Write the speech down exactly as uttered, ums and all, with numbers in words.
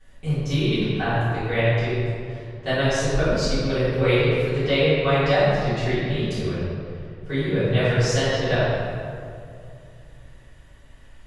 Indeed, laughed the Grand Duke. Then I suppose you would have waited for the day of my death to treat me to it, for you have never sent it up.